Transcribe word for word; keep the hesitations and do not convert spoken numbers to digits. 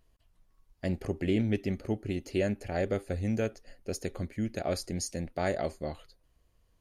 Ein Problem mit dem proprietären Treiber verhindert, dass der Computer aus dem Standby aufwacht.